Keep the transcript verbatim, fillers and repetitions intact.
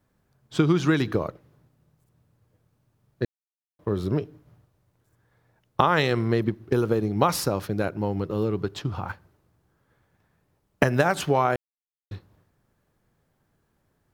So who's really God? Or is it me? I am maybe elevating myself in that moment a little bit too high. And that's why